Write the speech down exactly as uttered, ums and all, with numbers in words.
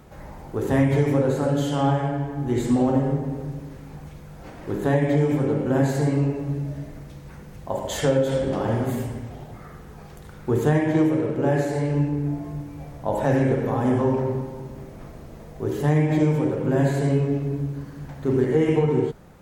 We thank you for the sunshine this morning. We thank you for the blessing of church life. We thank you for the blessing of having the Bible. We thank you for the blessing to be able to